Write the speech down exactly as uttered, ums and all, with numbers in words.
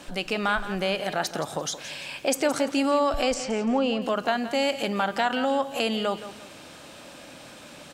de quema de rastrojos. Este objetivo es muy importante enmarcarlo en lo